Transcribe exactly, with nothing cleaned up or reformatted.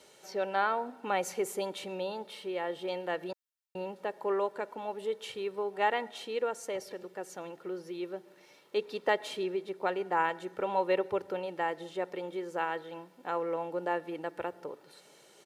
Mais recentemente, a Agenda vinte trinta coloca como objetivo garantir o acesso à educação inclusiva, equitativa e de qualidade, e promover oportunidades de aprendizagem ao longo da vida para todos.